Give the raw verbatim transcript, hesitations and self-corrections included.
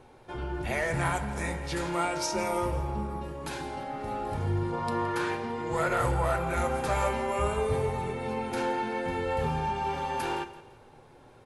And I think to myself, what a wonderful world.